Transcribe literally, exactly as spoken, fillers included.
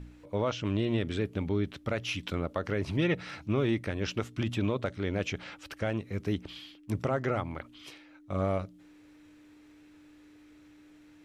ваше мнение обязательно будет прочитано, по крайней мере, ну и, конечно, вплетено так или иначе в ткань этой программы.